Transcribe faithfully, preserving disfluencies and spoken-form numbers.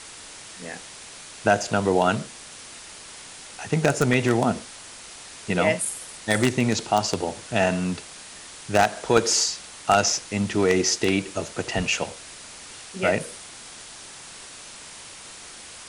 Yeah. That's number one. I think that's a major one. You know, yes. Everything is possible. And that puts us into a state of potential, yes. right?